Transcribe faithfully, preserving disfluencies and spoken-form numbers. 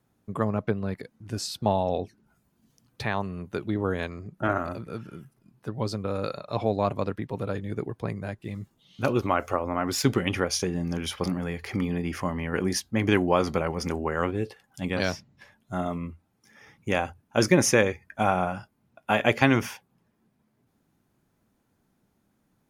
grown up in like this small town that we were in. Uh, uh, there wasn't a, a whole lot of other people that I knew that were playing that game. That was my problem. I was super interested, and there just wasn't really a community for me, or at least maybe there was, but I wasn't aware of it, I guess. Yeah. Um, yeah. I was going to say, uh, I, I kind of,